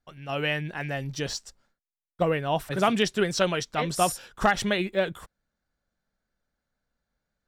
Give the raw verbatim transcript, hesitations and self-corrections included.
knowing and then just going off, because I'm just doing so much dumb it's... stuff. Crash mate. Uh,